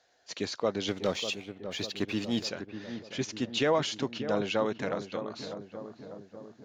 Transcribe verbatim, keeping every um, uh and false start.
wszystkie składy żywności, wszystkie piwnice, wszystkie dzieła sztuki należały teraz do nas.